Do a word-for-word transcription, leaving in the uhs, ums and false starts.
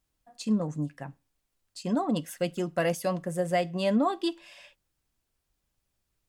чиновника. Чиновник схватил поросенка за задние ноги